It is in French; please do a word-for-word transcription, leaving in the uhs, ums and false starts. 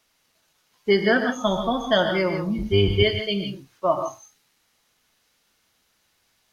Ses œuvres sont conservées au musée d'Helsingfors.